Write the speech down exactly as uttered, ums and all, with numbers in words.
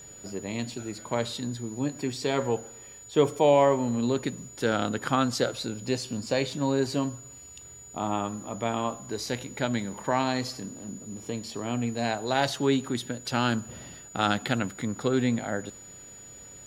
that answer these questions. We went through several so far when we look at uh, the concepts of dispensationalism, um, about the second coming of Christ and, and, and the things surrounding that. Last week we spent time uh, kind of concluding our